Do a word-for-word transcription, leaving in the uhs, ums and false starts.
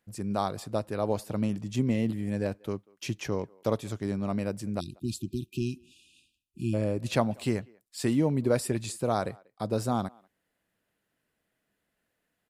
aziendale, se date la vostra mail di Gmail vi viene detto Ciccio, però ti sto chiedendo una mail aziendale. Questo perché eh, diciamo che se io mi dovessi registrare ad Asana